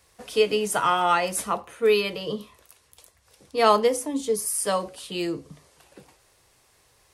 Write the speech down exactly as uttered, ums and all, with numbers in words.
Look at these eyes, how pretty. Y'all, this one's just so cute.